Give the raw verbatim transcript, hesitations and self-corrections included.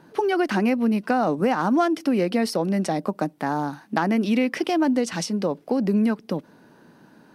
폭력을 당해보니까 왜 아무한테도 얘기할 수 없는지 알 것 같다. 나는 일을 크게 만들 자신도 없고 능력도 없고